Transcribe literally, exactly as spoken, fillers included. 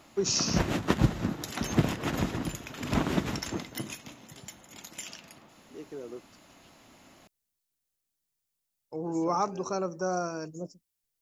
وش ليه كده يا دكتور؟ وعبده خلف ده اللي ماسك